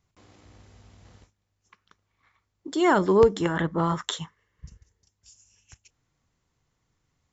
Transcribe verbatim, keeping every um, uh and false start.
диалоги о рыбалке